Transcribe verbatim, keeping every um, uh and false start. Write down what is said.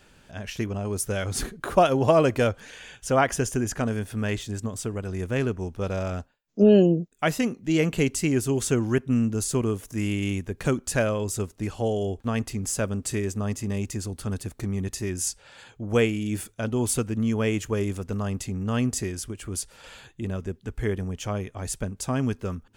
Actually, when I was there, it was quite a while ago, so access to this kind of information is not so readily available. But uh, mm. I think the N K T has also ridden the sort of the the coattails of the whole nineteen seventies, nineteen eighties alternative communities wave, and also the new age wave of the nineteen nineties, which was, you know, the the period in which I, I spent time with them.